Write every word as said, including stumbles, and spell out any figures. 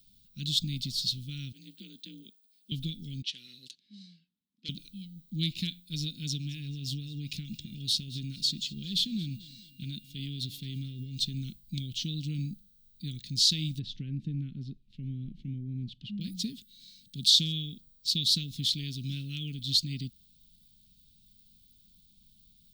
I just need you to survive, and you've got to do it. We've got one child, mm. but yeah. we can't, as a, as a male as well, we can't put ourselves in that situation. And, and for you as a female wanting that more children, you know, I can see the strength in that as a, from a from a woman's perspective. Mm. But so so selfishly as a male, I would have just needed